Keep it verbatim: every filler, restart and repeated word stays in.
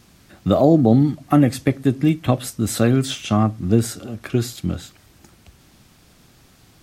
The album unexpectedly tops the sales chart this Christmas.